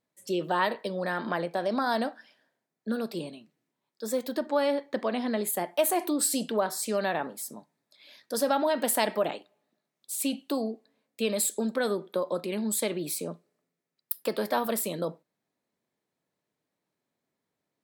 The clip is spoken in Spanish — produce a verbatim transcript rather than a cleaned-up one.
llevar en una maleta de mano, no lo tienen. Entonces tú te, puedes, te pones a analizar, esa es tu situación ahora mismo. Entonces vamos a empezar por ahí. Si tú tienes un producto o tienes un servicio que tú estás ofreciendo,